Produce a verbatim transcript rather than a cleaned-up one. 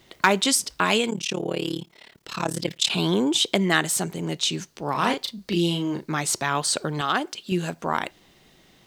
I just, I enjoy positive change, and that is something that you've brought, being my spouse or not. You have brought